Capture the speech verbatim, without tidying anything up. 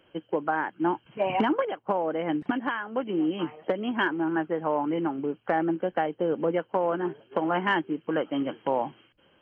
สิบกว่าบาทเนาะยังบ่อยากพอเด้หั่นมันทางบ่ดีแต่นี่หาเมืองนาเสทองได้หนองบึกไกลมันก็ไกลเติบบ่อยากพอนะสองร้อยห้าสิบพุ่นแหละจังอยากพอ